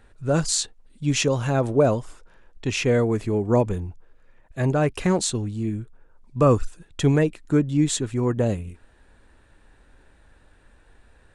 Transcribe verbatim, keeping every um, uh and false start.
Thus you shall have wealth to share with your Robin, and I counsel you both to make good use of your day.